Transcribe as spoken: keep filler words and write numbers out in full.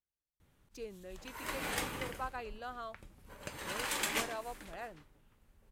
चेन्नयची ticket book करपाक आयिल्लों हांव, थंय उबें रावप म्हळ्यार